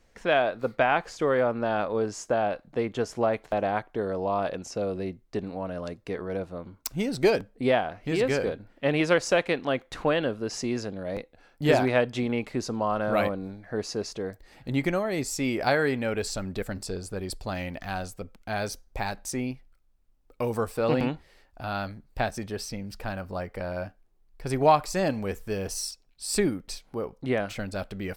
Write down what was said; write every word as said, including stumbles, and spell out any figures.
That the backstory on that was that they just liked that actor a lot, and so they didn't want to like get rid of him. He is good. Yeah, he, he is, is good. good, and he's our second like twin of the season, right? Because yeah. we had Jeannie Cusimano right. and her sister, and you can already see. I already noticed some differences that he's playing as the as Patsy over Philly. Mm-hmm. Um, Patsy just seems kind of like a because he walks in with this suit, what yeah. turns out to be a